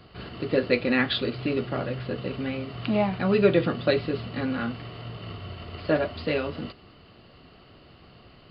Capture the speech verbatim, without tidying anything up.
because they can actually see the products that they've made. Yeah. And we go different places and uh, set up sales. And